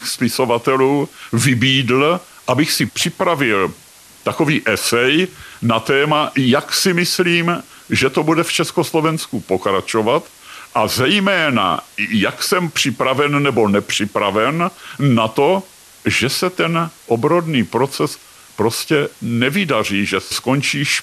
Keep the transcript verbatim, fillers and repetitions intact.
spisovatelů vybídl, abych si připravil takový esej na téma, jak si myslím, že to bude v Československu pokračovat a zejména, jak jsem připraven nebo nepřipraven na to, že se ten obrodný proces prostě nevydaří, že skončí